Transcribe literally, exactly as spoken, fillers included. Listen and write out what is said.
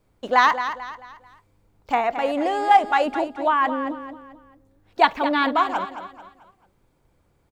อีกแล้วแถไปเรื่อยไปทุกวันอยากทำงานบ้าง